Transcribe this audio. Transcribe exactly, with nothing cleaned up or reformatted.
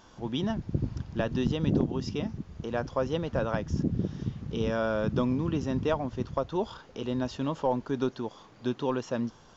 Roubine, la deuxième est au Brusquet et la troisième est à Drex. Et euh, donc nous les inters on fait trois tours et les nationaux feront que deux tours, deux tours le samedi.